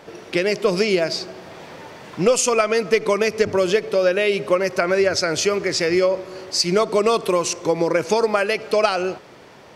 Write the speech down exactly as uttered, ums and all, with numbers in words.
que en estos días, no solamente con este proyecto de ley y con esta media sanción que se dio, sino con otros como reforma electoral,